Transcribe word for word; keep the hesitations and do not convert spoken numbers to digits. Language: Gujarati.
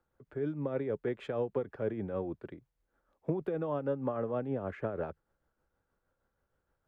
ફિલ્મ મારી અપેક્ષાઓ પર ખરી ન ઉતરી. હું તેનો આનંદ માણવાની આશા રાખ